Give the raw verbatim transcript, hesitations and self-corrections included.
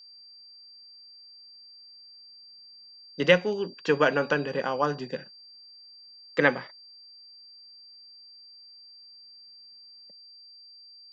Jadi aku coba nonton dari awal juga. Kenapa?